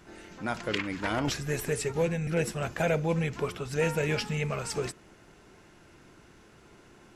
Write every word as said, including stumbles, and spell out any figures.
na Kalemegdanu. šezdeset treće godine igrali smo na Karaburmi, pošto Zvezda još nije imala svoj